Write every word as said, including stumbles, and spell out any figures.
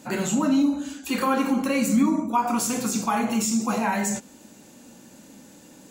apenas um aninho, ficam ali com três mil quatrocentos e quarenta e cinco reais.